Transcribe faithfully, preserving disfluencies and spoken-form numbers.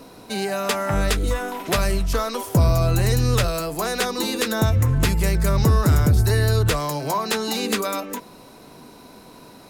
Yeah, alright, yeah. Why you tryna fall in love when I'm leaving out? You can't come around, still don't wanna leave you out.